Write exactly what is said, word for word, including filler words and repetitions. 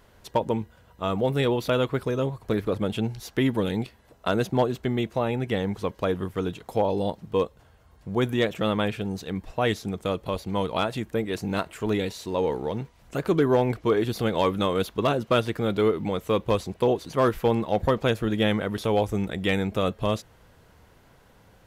spot them. Um, one thing I will say though quickly though, I completely forgot to mention, speedrunning, and this might just be me playing the game because I've played with Village quite a lot, but with the extra animations in place in the third person mode, I actually think it's naturally a slower run. That could be wrong, but it's just something I've noticed, but that is basically going to do it with my third person thoughts. It's very fun. I'll probably play through the game every so often again in third person.